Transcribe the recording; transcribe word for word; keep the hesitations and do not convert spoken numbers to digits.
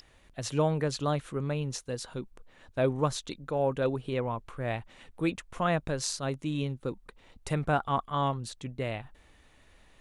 As long as life remains there's hope. Thou rustic God, O hear our prayer. Great Priapus, I thee invoke, temper our arms to dare.